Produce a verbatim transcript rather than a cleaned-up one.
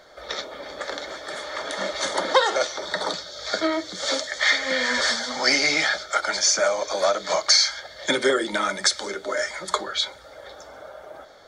We are going to sell a lot of books in a very non-exploitive way, of course.